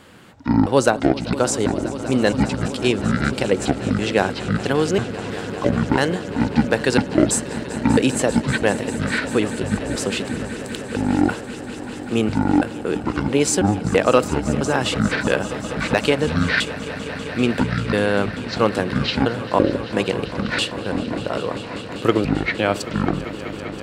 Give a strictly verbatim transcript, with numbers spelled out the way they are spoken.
Hozzátartozik az, hogy minden évben kell egy vizsgálatot létrehozni, en be között így szerinteket fogjuk tudni hasznosítani. Mind részről adathozási lekérdezés, mind frontend a megjelenés oldalról.